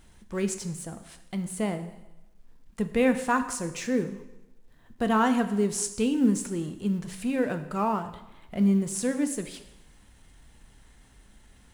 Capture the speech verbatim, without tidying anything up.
braced himself, and said, "The bare facts are true, but I have lived stainlessly in the fear of God and in the service of